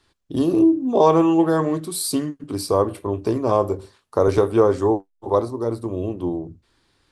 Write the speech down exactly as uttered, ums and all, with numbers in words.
E mora num lugar muito simples, sabe? Tipo, não tem nada. O cara já viajou por vários lugares do mundo,